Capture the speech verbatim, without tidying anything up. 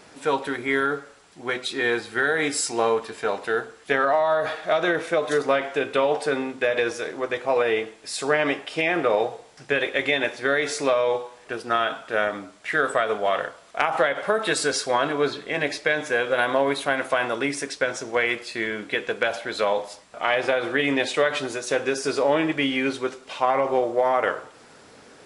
filter here, which is very slow to filter. There are other filters like the Dalton that is what they call a ceramic candle, but again it's very slow, does not um, purify the water. After I purchased this one, it was inexpensive, and I'm always trying to find the least expensive way to get the best results. As I was reading the instructions, it said this is only to be used with potable water.